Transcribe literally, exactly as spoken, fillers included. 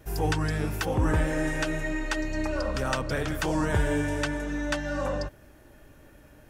For real, for real, yeah baby, for real.